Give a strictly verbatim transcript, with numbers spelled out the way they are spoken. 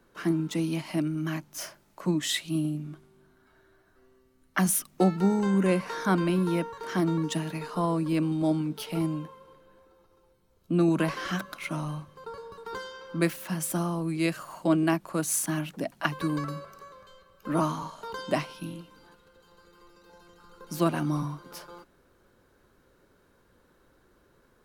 پنجه همت کوشیم، از عبور همه پنجره های ممکن نور حق را به فضای خنک و سرد عدو راه دهیم. ظلمات